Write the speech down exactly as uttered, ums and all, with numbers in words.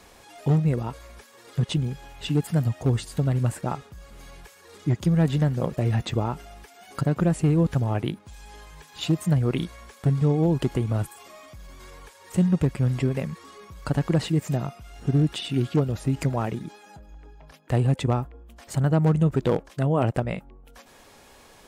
お梅は後に重綱の皇室となりますが、幸村次男の第八は片倉西王と回り、重綱より分領を受けています。せんろっぴゃくよんじゅうねん、片倉重綱、古内重弘の推挙もあり、第八は真田森信と名を改め、